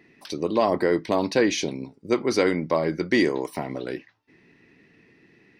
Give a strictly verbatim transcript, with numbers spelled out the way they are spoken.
to the Largo plantation that was owned by the Beale family.